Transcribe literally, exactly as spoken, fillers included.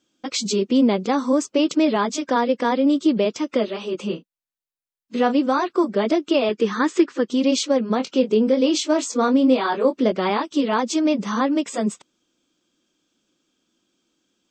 अध्यक्ष जेपी नड्डा होसपेट में राज्य कार्यकारिणी की बैठक कर रहे थे। रविवार को गदग के ऐतिहासिक फकीरेश्वर मठ के दिंगलेश्वर स्वामी ने आरोप लगाया कि राज्य में धार्मिक संस्था